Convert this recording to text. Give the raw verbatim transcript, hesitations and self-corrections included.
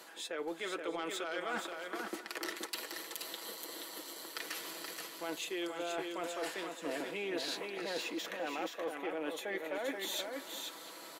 So we'll give it so the once we'll over. over. Once you, once, uh, you, once uh, I've finished now, here's how she's come up. I've given her two coats.